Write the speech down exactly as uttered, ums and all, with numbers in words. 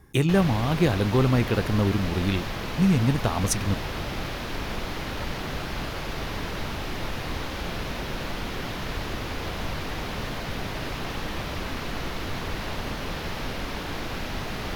എല്ലാം ആകെ അലങ്കോലമായി കിടക്കുന്ന ഒരു മുറിയിൽ നീ എങ്ങനെ താമസിക്കുന്നു?